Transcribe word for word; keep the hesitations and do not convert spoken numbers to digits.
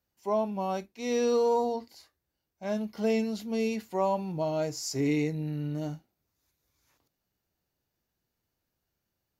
from my guilt and cleanse me from my sin.